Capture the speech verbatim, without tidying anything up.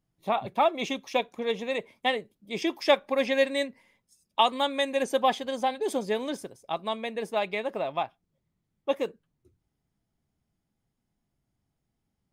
Ta, tam Yeşil Kuşak projeleri, yani Yeşil Kuşak projelerinin Adnan Menderes'e başladığını zannediyorsanız yanılırsınız. Adnan Menderes daha gelene kadar var. Bakın